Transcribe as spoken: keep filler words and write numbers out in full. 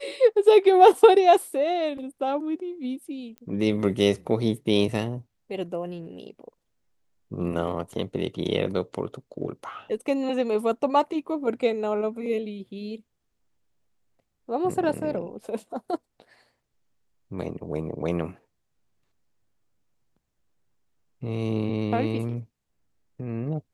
O sea, ¿qué más podría hacer? Estaba muy difícil. ¿De por qué escogiste esa? Perdónenme, po. No, siempre pierdo por tu culpa. Es que no se me fue automático porque no lo pude elegir. Vamos a la Mm, cero. O sea, bueno, bueno, bueno. está difícil. Eh, no